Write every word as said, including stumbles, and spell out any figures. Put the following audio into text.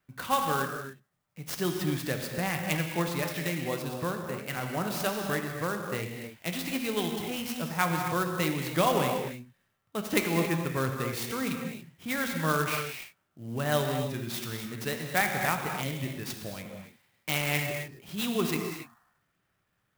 covered, it's still two steps back. And of course, yesterday was his birthday, and I want to celebrate his birthday. And just to give you a little taste of how his birthday was going, let's take a look at the birthday stream. Here's Mersch well into the stream. It's in fact about to end at this point. And he was